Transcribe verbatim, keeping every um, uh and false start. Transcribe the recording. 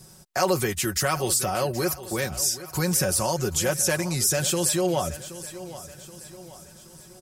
Elevate your travel Elevate style your with travel Quince. Style with Quince has all the jet-setting essentials you'll want.